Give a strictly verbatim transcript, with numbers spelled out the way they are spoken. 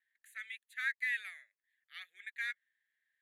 समीक्षा कैलहुँ आ हुनका